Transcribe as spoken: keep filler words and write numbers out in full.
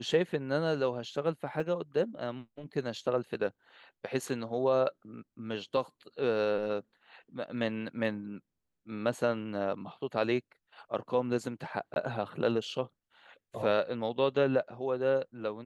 شايف ان انا لو هشتغل في حاجة قدام انا ممكن اشتغل في ده، بحيث ان هو م- مش ضغط آه، م- من من مثلا محطوط عليك ارقام لازم تحققها خلال الشهر. اه. فالموضوع ده لا، هو ده لو